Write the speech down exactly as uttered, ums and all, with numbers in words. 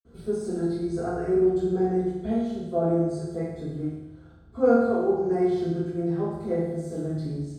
facilities unable to manage patient volumes effectively, poor coordination between healthcare facilities,